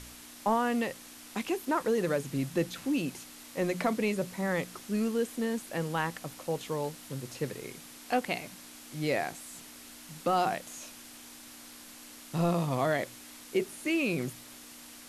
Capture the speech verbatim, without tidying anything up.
On, I guess not really the recipe, the tweet, and the company's apparent cluelessness and lack of cultural sensitivity. Okay. Yes. But, oh, all right. It seems